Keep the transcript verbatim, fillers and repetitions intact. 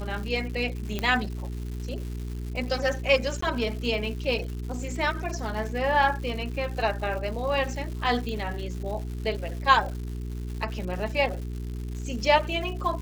un ambiente dinámico, ¿sí? Entonces ellos también tienen que, así sean personas de edad, tienen que tratar de moverse al dinamismo del mercado. ¿A qué me refiero? Si ya tienen